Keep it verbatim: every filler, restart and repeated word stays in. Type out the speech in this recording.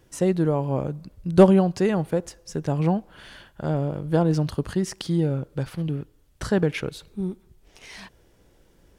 essaye de leur, euh, d'orienter en fait cet argent euh, vers les entreprises qui euh, bah, font de très belles choses. Mmh.